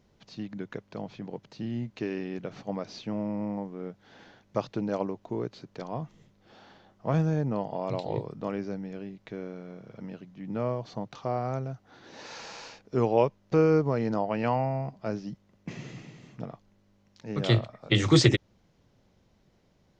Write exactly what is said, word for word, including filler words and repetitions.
optique, de capteurs en fibre optique et la formation de partenaires locaux, et cetera. Ouais, ouais, non. Alors, Ok. euh, dans les Amériques, euh, Amérique du Nord, centrale, Europe, euh, Moyen-Orient, Asie. Voilà. Et Ok. euh, Et du coup, c'était